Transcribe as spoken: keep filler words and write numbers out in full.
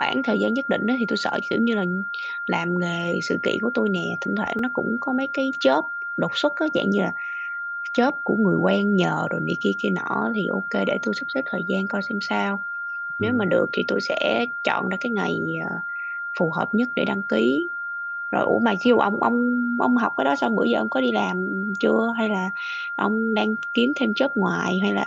khoảng thời gian nhất định á, thì tôi sợ, kiểu như là, làm nghề sự kiện của tôi nè, thỉnh thoảng nó cũng có mấy cái job đột xuất á, dạng như là job của người quen nhờ rồi này kia kia nọ, thì ok để tôi sắp xếp thời gian coi xem sao. Nếu mà được thì tôi sẽ chọn ra cái ngày uh, phù hợp nhất để đăng ký. Rồi ủa mà chiêu ông ông ông học cái đó xong bữa giờ ông có đi làm chưa, hay là ông đang kiếm thêm job ngoài, hay là